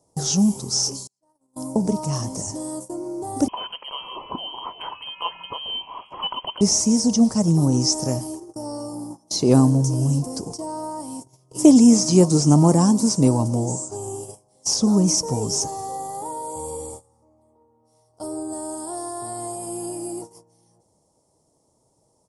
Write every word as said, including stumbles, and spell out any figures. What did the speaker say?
juntos. Obrigada. Preciso de um carinho extra. Te amo muito. Feliz Dia dos Namorados, meu amor. Sua esposa.